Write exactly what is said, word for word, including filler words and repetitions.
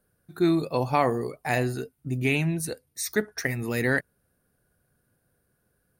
Yuko Oharu as the game's script translator.